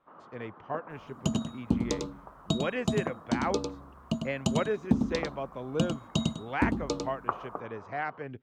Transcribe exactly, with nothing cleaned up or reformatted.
in a partnership with the P G A. What is it about, and what does it say about the LIV lack of partnership that has happened